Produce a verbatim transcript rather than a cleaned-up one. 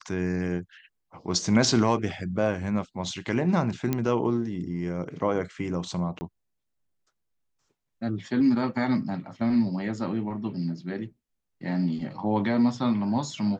آه، وسط الناس اللي هو بيحبها هنا في مصر. كلمني عن الفيلم ده وقول لي آه، رأيك فيه لو سمعته. الفيلم ده فعلا من الأفلام المميزة أوي برضو بالنسبة لي. يعني هو جاء مثلا لمصر